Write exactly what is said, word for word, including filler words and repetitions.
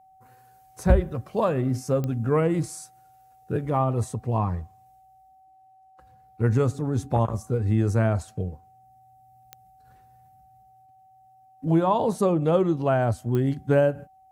take the place of the grace that God is supplying. They're just a response that he has asked for. We also noted last week that